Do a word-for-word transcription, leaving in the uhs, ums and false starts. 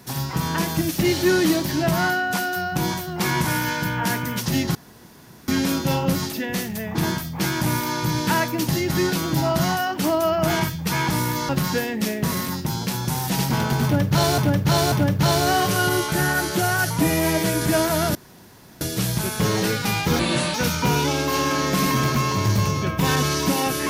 I can see through your clothes, I can see through those chairs, I can see through the wall upstairs. But all, but all, but all those times are getting gone. The days are the fast talk